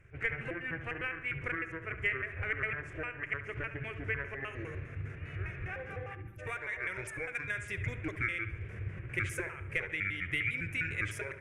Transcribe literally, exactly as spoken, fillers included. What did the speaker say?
che non voglio parlare di imprese perché avete una squadra che ha giocato molto bene con lavoro. È una squadra innanzitutto che, che sa che ha dei, dei limiti e sa